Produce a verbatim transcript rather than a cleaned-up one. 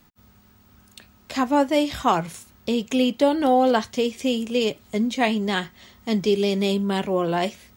Cafodd ei chorff ei gludo nôl at ei theulu yn Tsieina yn dilyn ei marwolaeth.